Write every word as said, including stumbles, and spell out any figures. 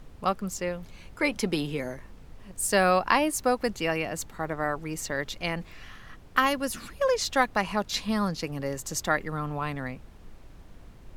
Welcome, Sue. Great to be here. So I spoke with Delia as part of our research, and I was really struck by how challenging it is to start your own winery.